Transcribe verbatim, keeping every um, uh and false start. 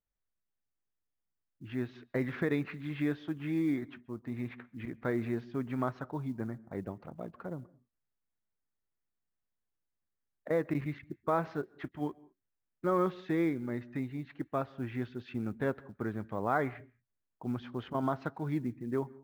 Gesso. É diferente de gesso de. Tipo, tem gente que ge- faz gesso de massa corrida, né? Aí dá um trabalho do caramba. É, tem gente que passa, tipo. Não, eu sei, mas tem gente que passa o gesso assim no teto, como, por exemplo, a laje, como se fosse uma massa corrida, entendeu?